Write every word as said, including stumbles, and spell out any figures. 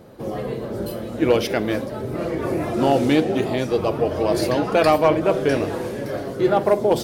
E, logicamente, no aumento de renda da população terá valido a pena. E na proporção